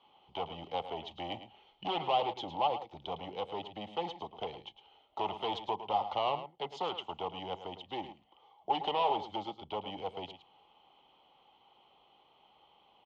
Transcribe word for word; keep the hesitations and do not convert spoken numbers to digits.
W F H B, you're invited to like the W F H B Facebook page. Go to facebook dot com and search for W F H B. Or you can always visit the W F H B